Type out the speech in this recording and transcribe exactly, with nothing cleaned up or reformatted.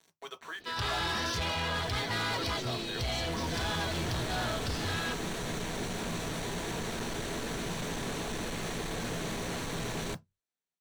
With a preview